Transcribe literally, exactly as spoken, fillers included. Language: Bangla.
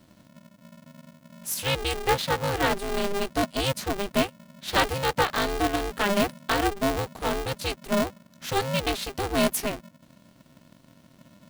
শ্রী বিদ্যাসাগর রাজু নির্মিত এই ছবিতে স্বাধীনতা আন্দোলনকালের আরো বহু খণ্ডচিত্র সন্নিবেশিত হয়েছে।